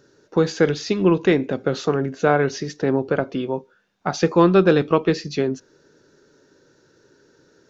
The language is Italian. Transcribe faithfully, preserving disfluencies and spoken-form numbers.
Può essere il singolo utente a personalizzare il sistema operativo, a seconda delle proprie esigenze.